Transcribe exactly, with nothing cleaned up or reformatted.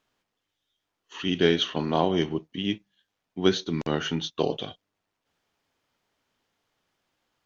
Three days from now he would be with the merchant's daughter.